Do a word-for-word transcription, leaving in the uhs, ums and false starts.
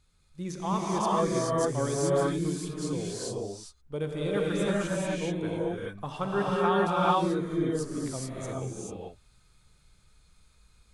These obvious arguments are illusions for weak souls, but if the inner perception is open, a hundred thousand hours of proofs become visible.